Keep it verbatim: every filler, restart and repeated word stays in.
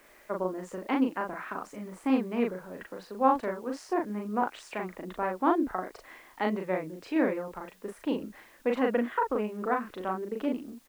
terribleness of any other house in the same neighbourhood, for Sir Walter was certainly much strengthened by one part, and a very material part of the scheme, which had been happily engrafted on the beginning.